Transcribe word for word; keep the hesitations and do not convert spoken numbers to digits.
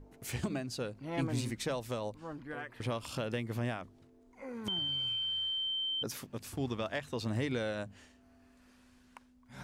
veel mensen, Hammond, inclusief ik zelf wel, zag uh, denken van ja... Het, het voelde wel echt als een hele...